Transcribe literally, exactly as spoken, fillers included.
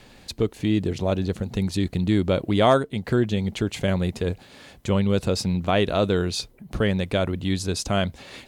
Facebook feed. There's a lot of different things you can do, but we are encouraging a church family to join with us and invite others, praying that God would use this time.